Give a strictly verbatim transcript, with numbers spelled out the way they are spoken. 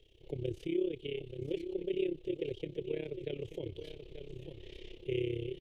convencido de que no es conveniente que la gente pueda retirar los fondos. Eh,